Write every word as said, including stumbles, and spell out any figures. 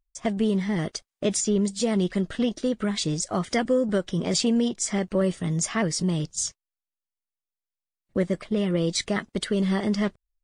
have been hurt. It seems Jenny completely brushes off double booking as she meets her boyfriend's housemates. With a clear age gap between her and her